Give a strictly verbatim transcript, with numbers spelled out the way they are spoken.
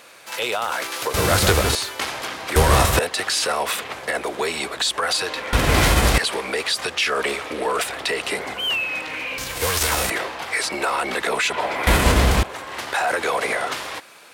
A I for the rest of us. Your authentic self and the way you express it is what makes the journey worth taking. Your value is non-negotiable. Patagonia.